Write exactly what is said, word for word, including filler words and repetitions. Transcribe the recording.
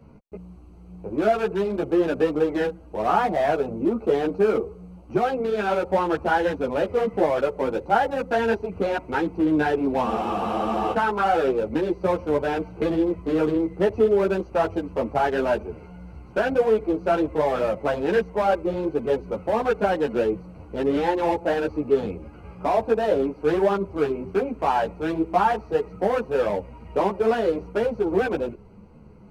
Have you ever dreamed of being a big leaguer? Well, I have, and you can too. Join me and other former Tigers in Lakeland, Florida for the Tiger Fantasy Camp nineteen ninety-one. Camaraderie of many social events, hitting, fielding, pitching with instructions from Tiger legends. Spend a week in sunny Florida playing inter-squad games against the former Tiger greats in the annual fantasy game. Call today, three one three, three five three, five six four zero. Don't delay, space is limited.